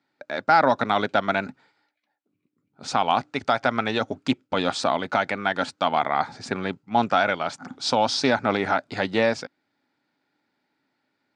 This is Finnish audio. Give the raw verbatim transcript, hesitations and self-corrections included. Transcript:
pääruokana oli tämmöinen salaatti tai tämmöinen joku kippo, jossa oli kaiken näköistä tavaraa. Siis siinä oli monta erilaista soossia, ne oli ihan, ihan jees.